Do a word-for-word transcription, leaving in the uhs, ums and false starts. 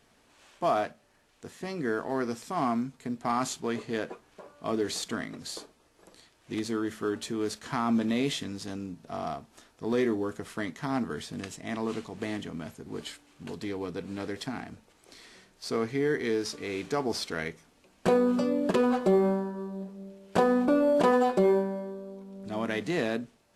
but the finger or the thumb can possibly hit other strings. These are referred to as combinations in uh, the later work of Frank Converse in his analytical banjo method, which we'll deal with at another time. So here is a double strike. Now what I did